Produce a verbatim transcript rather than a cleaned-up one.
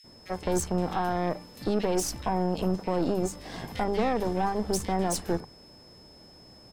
Facing are eBay's own employees, and they're the one who send us